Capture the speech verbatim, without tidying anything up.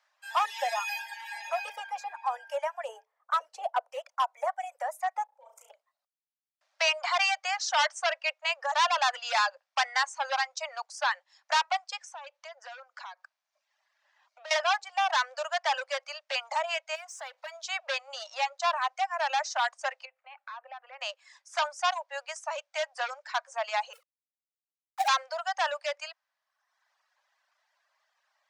On करा. Notification on केल्यामुळे आमचे अपडेट आपल्यापर्यंत सतत पोहोचेल. पेंढारे येथे शॉर्ट सर्किटने घराला लागली आग. पन्नास हजारांचे नुकसान. प्रापंचिक साहित्य जळून खाक. बेळगाव जिल्हा रामदुर्ग तालुक्यातील पेंढारे येथे सैपंजी बेन्नी यांच्या राहत्या घराला शॉर्ट सर्किटने आग लागल्याने संसार उपयोगी साहित्य जळून खाक झाले आहे. रामदुर्ग तालुक्यातील